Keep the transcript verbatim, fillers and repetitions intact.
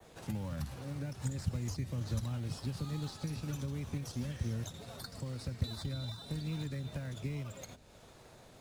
More. And that miss by Yusuf Al-Jamal is just an illustration of the way things went here for Santa Lucia for nearly the entire game.